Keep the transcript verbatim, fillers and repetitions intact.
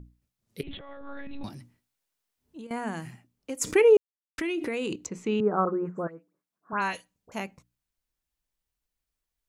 H R or anyone. Yeah, it's pretty pretty great to see all these like hot tech